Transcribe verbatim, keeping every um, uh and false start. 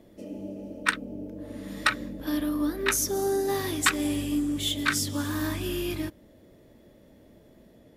But one soul lies anxious, wide